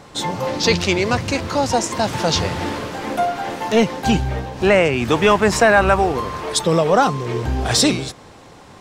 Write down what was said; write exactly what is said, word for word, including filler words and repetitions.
Cecchini, ma che cosa sta facendo? Eh, chi? Lei, dobbiamo pensare al lavoro. Sto lavorando io. Eh sì.